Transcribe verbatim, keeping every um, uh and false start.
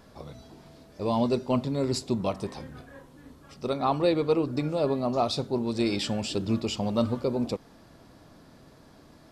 হবেন এবং আমাদের কন্টেনারের স্তূপ বাড়তে থাকবে। সুতরাং আমরা এই ব্যাপারে উদ্বিগ্ন এবং আমরা আশা করব যে এই সমস্যা দ্রুত সমাধান হোক এবং